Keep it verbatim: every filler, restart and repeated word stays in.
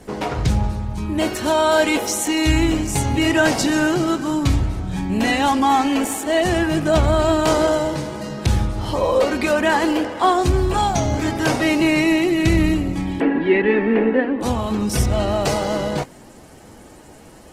Ne tarifsiz bir acı bu, ne yaman sevda. Hor gören anlardı beni, yerimde olsa.